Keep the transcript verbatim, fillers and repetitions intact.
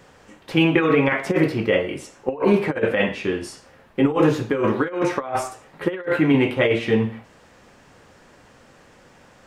team building activity days, or eco-adventures, in order to build real trust, clearer communication,